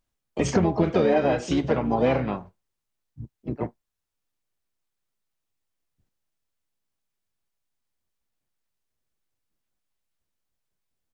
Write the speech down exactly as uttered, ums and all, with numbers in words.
Es Es como como un cuento cuento de de hadas, hadas, sí, sí, pero pero moderno. moderno. Y como-